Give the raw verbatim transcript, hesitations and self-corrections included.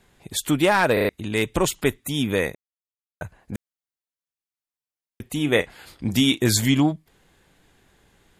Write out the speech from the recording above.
studiare le prospettive, prospettive di sviluppo